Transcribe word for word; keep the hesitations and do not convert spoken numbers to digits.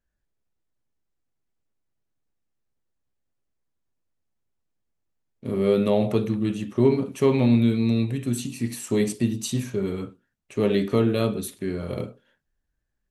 Euh, non, pas de double diplôme. Tu vois, mon, mon but aussi, c'est que ce soit expéditif, euh, tu vois, à l'école, là, parce que, euh,